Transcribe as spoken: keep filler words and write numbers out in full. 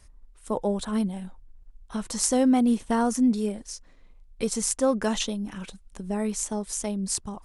For aught I know, after so many thousand years, it is still gushing out of the very self-same spot.